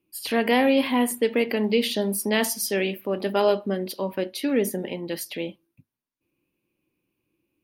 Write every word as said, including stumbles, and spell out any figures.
Stragari has the preconditions necessary for development of a tourism industry.